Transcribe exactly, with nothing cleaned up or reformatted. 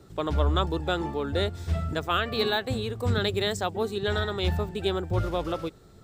பண்ண போகிறோம்னா புர்பேங்க் போல்டு. இந்த ஃபாண்டி எல்லாட்டையும் இருக்கும்னு நினைக்கிறேன். சப்போஸ் இல்லைனா நம்ம எஃப்எஃப்டி கேமர் போட்டிருப்பாப்புல போய்